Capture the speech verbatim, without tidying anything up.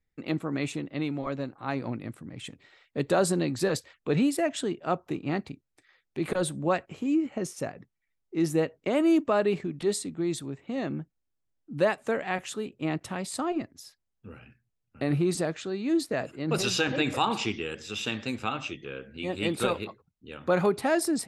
information any more than I own information. It doesn't exist. But he's actually upped the ante, because what he has said is that anybody who disagrees with him, that they're actually anti-science. Right. right. And he's actually used that. In well, it's the same papers. thing Fauci did. It's the same thing Fauci did. He, and, he, and so, he, yeah. But Hotez's